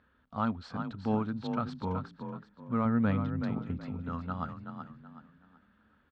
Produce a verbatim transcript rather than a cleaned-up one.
I was sent to board in Strasbourg, where I remained until eighteen oh nine.